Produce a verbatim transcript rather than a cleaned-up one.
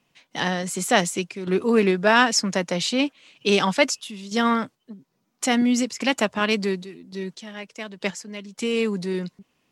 Heu, c'est ça, c'est que le haut et le bas sont attachés et en fait, tu viens t'amuser parce que là, tu as parlé de de de caractère, de personnalité ou de